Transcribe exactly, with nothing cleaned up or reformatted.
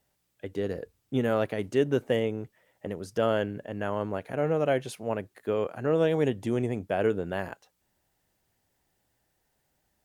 I did it. You know, like I did the thing and it was done. And now I'm like, I don't know that I just want to go. I don't know that I'm going to do anything better than that.